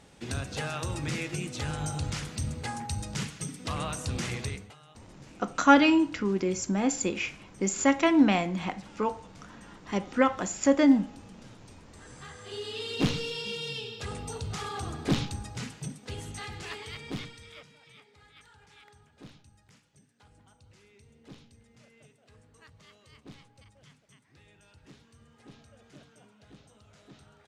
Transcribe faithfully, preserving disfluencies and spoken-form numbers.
According to this message, the second man had broke had brought a certain